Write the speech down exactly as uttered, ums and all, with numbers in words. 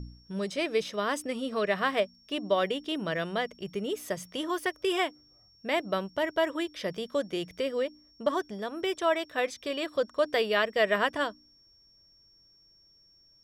मुझे विश्वास नहीं हो रहा है कि बॉडी की मरम्मत इतनी सस्ती हो सकती है! मैं बम्पर पर हुई क्षति को देखते हुए बहुत लंबे चौड़े खर्च के लिए खुद को तैयार कर रहा था।